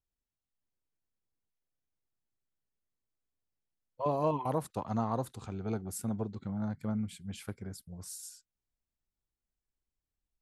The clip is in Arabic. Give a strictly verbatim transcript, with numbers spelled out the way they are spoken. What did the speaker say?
اه اه عرفته، انا عرفته، خلي بالك، بس انا برضو كمان انا كمان مش مش فاكر اسمه بس.